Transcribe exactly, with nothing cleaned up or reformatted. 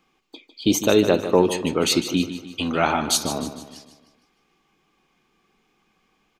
He studied at Rhodes University in Grahamstown.